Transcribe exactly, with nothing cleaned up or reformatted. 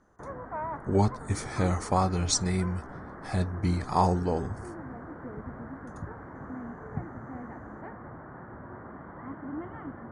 What if her father's name had been Aldolf?